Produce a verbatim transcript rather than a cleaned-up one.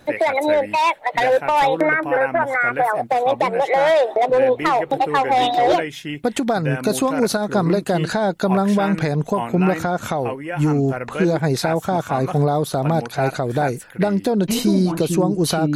เพื่อนน้ำเงินแตกแล้วก็เลยปล่อยน้ำเลยท่วมนาแล้วแต่ไม่จัดหมดเลยแล้วบ่มีเข้าไม่ได้เข้าแพงเลยปัจจุบันกระทรวงอุตสาหกรรมและการค้ากำลังวางแผนควบคุมราคาข้าวอยู่เพื่อให้ชาวค้าขายของเราสามารถขายข้าวได้ดังเจ้าหน้าที่กระทรวงอุตสาห